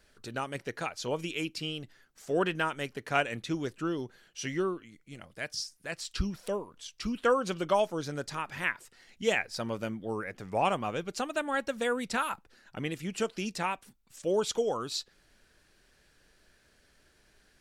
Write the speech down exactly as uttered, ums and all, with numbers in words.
did not make the cut. So of the eighteen, four did not make the cut and two withdrew. So you're, you know, that's that's two thirds. Two thirds of the golfers in the top half. Yeah, some of them were at the bottom of it, but some of them were at the very top. I mean, if you took the top four scores,